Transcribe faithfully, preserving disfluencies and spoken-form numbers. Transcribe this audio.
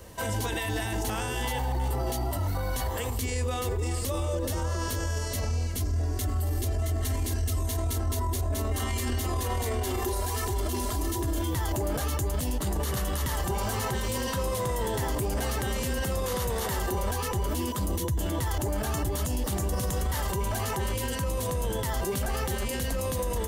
For the last time, and give up this whole life.